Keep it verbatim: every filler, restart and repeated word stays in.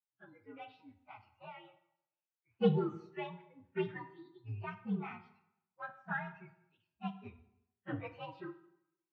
from the direction of Sagittarius. The signal's strength and frequency exactly matched what scientists expected from potential